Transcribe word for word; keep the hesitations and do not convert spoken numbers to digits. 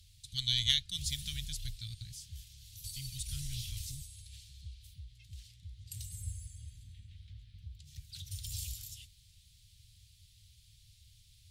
Cuando llegué con ciento veinte espectadores. Los tiempos cambian, papu.